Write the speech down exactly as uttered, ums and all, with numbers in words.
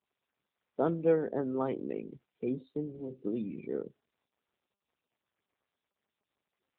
Thunder and lightning hasten with leisure.